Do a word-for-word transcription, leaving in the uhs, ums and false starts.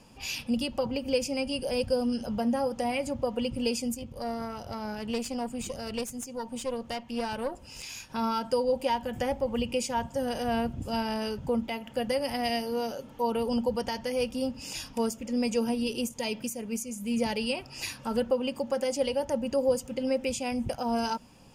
इनकी public relation है कि एक बंदा होता है जो public relationship relation office relationship officer होता है, पीआरओ। तो वो क्या करता है, पब्लिक के साथ कांटेक्ट करता है और उनको बताता है कि हॉस्पिटल में जो है ये इस टाइप की सर्विसेज दी जा रही है। अगर पब्लिक को पता चलेगा तभी तो हॉस्पिटल में पेशेंट